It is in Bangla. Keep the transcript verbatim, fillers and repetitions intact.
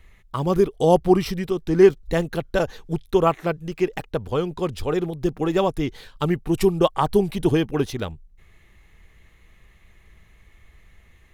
আমাদের অপরিশোধিত তেলের ট্যাঙ্কারটা উত্তর আটলান্টিকের একটা ভয়ঙ্কর ঝড়ের মধ্যে পড়ে যাওয়াতে আমি প্রচণ্ড আতঙ্কিত হয়ে পড়েছিলাম।